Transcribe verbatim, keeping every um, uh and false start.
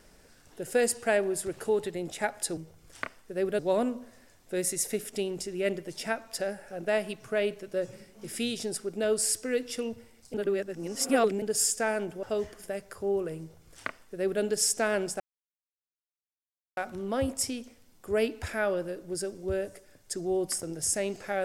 The first prayer was recorded in chapter one. They would have one, verses fifteen to the end of the chapter, and there he prayed that the Ephesians would know spiritual and understand what hope of their calling, that they would understand that, that mighty, great power that was at work towards them, the same power